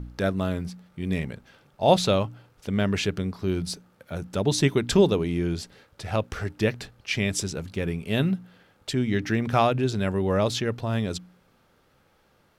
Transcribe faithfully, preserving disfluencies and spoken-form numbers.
deadlines, you name it. Also, the membership includes a double secret tool that we use to help predict chances of getting in to your dream colleges and everywhere else you're applying, as